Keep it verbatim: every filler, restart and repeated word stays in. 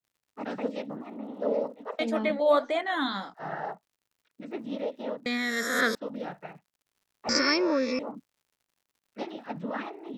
छोटे छोटे वो होते हैं ना, डिजाइन बोल रही